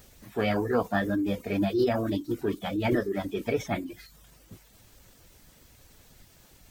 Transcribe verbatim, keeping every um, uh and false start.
fue a Europa, donde entrenaría a un equipo italiano durante tres años.